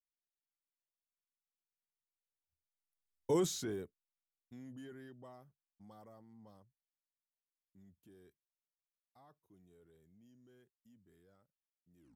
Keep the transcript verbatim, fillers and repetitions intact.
Ose mgbịrịgba mara mma nke a kụnyere n'ime ibe ya nyere